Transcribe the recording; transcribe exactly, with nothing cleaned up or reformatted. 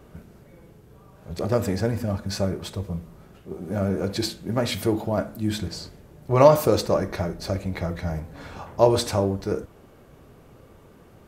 I don't think there's anything I can say that will stop them. You know, it just it makes you feel quite useless. When I first started co taking cocaine, I was told that